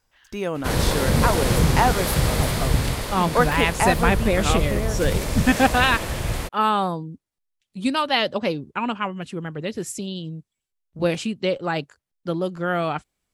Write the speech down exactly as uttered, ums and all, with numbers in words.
Still not sure I was ever supposed to. Um, or I have said my fair share. So. um, you know that? Okay, I don't know how much you remember. There's a scene where she, they, like the little girl, I